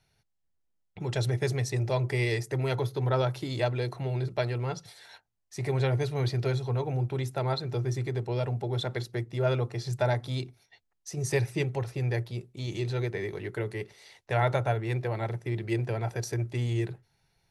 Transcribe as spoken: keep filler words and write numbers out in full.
Muchas veces me siento, aunque esté muy acostumbrado aquí y hable como un español más, sí que muchas veces pues, me siento eso, ¿no? Como un turista más, entonces sí que te puedo dar un poco esa perspectiva de lo que es estar aquí sin ser cien por ciento de aquí. Y, y es lo que te digo, yo creo que te van a tratar bien, te van a recibir bien, te van a hacer sentir